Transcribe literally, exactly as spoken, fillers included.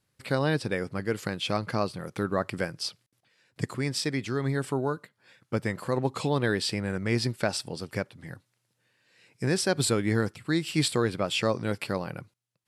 Carolina today with my good friend Sean Cosner at Third Rock Events. The Queen City drew him here for work, but the incredible culinary scene and amazing festivals have kept him here. In this episode, you hear three key stories about Charlotte, North Carolina.